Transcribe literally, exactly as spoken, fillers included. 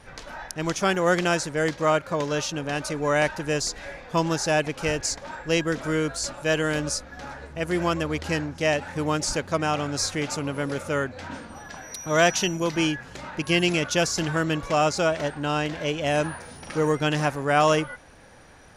And we're trying to organize a very broad coalition of anti-war activists, homeless advocates, labor groups, veterans, everyone that we can get who wants to come out on the streets on November third. Our action will be beginning at Justin Herman Plaza at nine A M, where we're going to have a rally.